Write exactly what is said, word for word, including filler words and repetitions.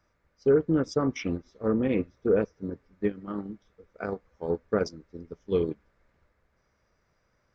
Certain assumptions are made to estimate the amount of alcohol present in the fluid.